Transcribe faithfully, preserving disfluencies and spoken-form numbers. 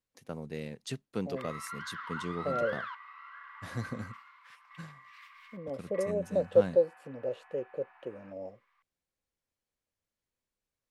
てたので、じゅっぷんとかですね、じゅっぷん、じゅうごふんとはい。か。まだあ、からそれを、まあ、全然、ちょっはい。とずつ伸ばしていくっていうのを、